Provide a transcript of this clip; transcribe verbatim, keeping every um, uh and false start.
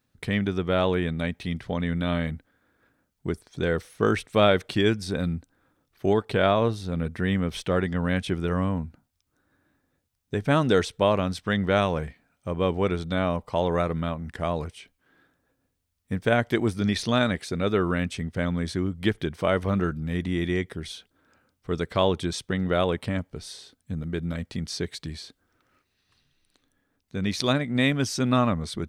came to the Valley in nineteen twenty-nine with their first five kids and four cows and a dream of starting a ranch of their own. They found their spot on Spring Valley, above what is now Colorado Mountain College. In fact, it was the Nislaniks and other ranching families who gifted five hundred eighty-eight acres for the college's Spring Valley campus in the mid nineteen sixties. The Nislanik name is synonymous with